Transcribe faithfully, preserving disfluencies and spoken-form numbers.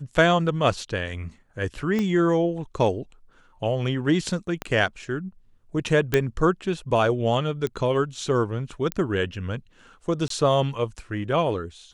found a Mustang, a three-year-old colt, only recently captured, which had been purchased by one of the colored servants with the regiment for the sum of three dollars.